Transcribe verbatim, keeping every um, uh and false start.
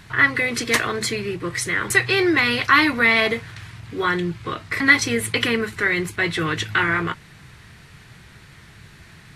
I'm going to get on to the books now. So in May, I read one book, and that is A Game of Thrones by George R R Martin.